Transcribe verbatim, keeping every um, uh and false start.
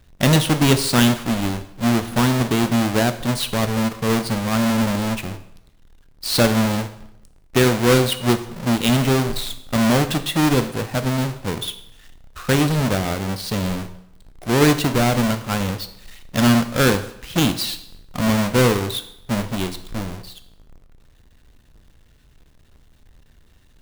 And this will be a sign for you. You will find the baby wrapped in swaddling clothes and lying in a manger. Suddenly there was with the angels a multitude of the heavenly host, praising God and saying, Glory to God in the highest, and on earth peace among those whom he is pleased.